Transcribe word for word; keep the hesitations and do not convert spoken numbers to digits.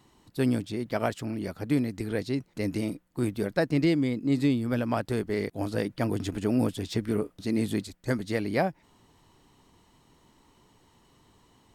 전용지 자가총리야 가도네 디그라지 덴덴 구이디었다 덴데미 니즈 유멜라 마토베 공사 경고 지부종어 제비로 제니즈지 템베젤이야